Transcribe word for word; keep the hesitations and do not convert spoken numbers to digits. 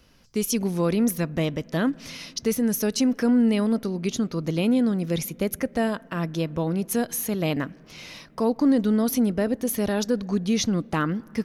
Ще си говорим за бебета. Ще се насочим към неонатологичното отделение на университетската АГ болница Селена. Колко недоносени бебета се раждат годишно там?